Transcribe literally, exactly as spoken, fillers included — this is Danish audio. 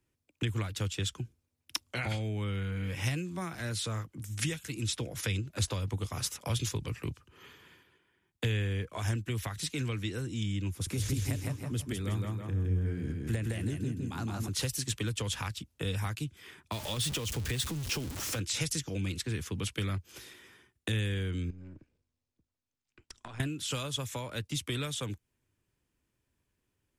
Nicolae Ceausescu. Ja. Og øh, han var altså virkelig en stor fan af Steaua Bukarest, også en fodboldklub. Øh, og han blev faktisk involveret i nogle forskellige handler med spillere. Øh, blandt andet en meget, meget fantastiske spiller, George Hagi, øh, Hagi og også George Popescu, to fantastiske romanske fodboldspillere. Øh, og han sørgede så for, at de spillere, som